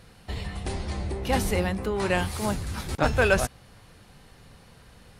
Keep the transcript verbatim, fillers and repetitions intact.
¿Qué haces, Ventura? ¿Cómo es? ¿Cuánto los